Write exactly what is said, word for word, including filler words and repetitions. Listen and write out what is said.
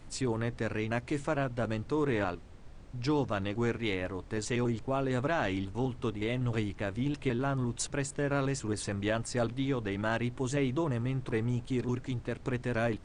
azione terrena che farà da mentore al giovane guerriero Teseo, il quale avrà il volto di Henry Cavill, che Lanlutz presterà le sue sembianze al dio dei mari Poseidone, mentre Mickey Rourke interpreterà il